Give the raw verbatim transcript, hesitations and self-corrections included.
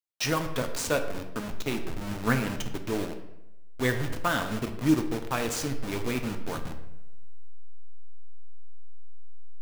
jumped up suddenly from the table and ran to the door, where he found the beautiful Hyacinthia waiting for him.